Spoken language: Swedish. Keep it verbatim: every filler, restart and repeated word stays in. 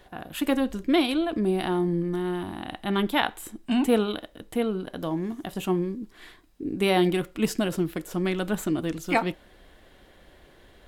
skickat ut ett mejl med en, en enkät mm. till, till dem, eftersom det är en grupp lyssnare som vi faktiskt har mejladresserna till. Så ja. vi